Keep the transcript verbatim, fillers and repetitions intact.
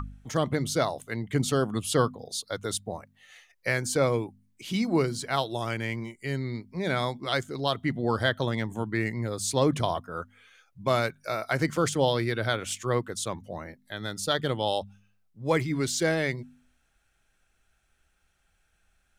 Trump himself in conservative circles at this point. And so he was outlining in, you know, I, a lot of people were heckling him for being a slow talker. But uh, I think, first of all, he had had a stroke at some point. And then second of all, what he was saying